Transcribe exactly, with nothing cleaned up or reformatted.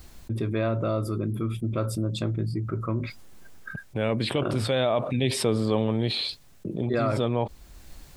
wer da so den fünften Platz in der Champions League bekommt. Ja, aber ich glaube, das wäre ja ab nächster Saison und nicht in ja. dieser noch.